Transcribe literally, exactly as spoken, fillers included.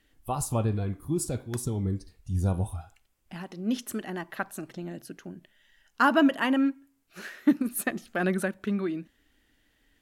Was war denn dein größter, großer Moment dieser Woche? Er hatte nichts mit einer Katzenklingel zu tun. Aber mit einem, jetzt hätte ich beinahe gesagt, Pinguin.